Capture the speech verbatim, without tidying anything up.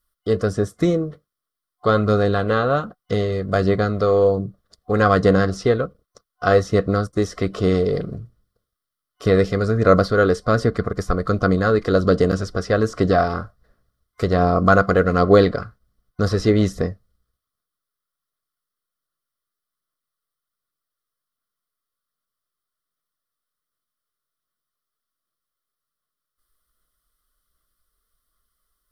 Y entonces, tin, cuando de la nada eh, va llegando una ballena del cielo a decirnos dizque que, que dejemos de tirar basura al espacio, que porque está muy contaminado y que las ballenas espaciales que ya, que ya van a poner una huelga. No sé si viste.